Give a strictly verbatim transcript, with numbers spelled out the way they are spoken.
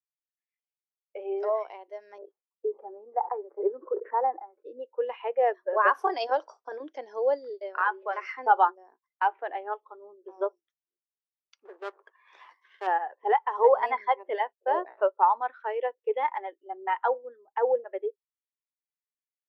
آآ آه، إعدام ميت. إيه كمان لأ، أنا تقريبًا كل فعلًا أنا تلاقيني كل حاجة ب وعفوًا أيها القانون كان هو ال عفوًا لحّن طبعًا، ال عفوًا أيها القانون بالضبط، بالضبط. ف فلأ هو أنا فنان خدت بجد لفة رائع. ف في عمر خيرت كده، أنا لمّا أول أول ما بديت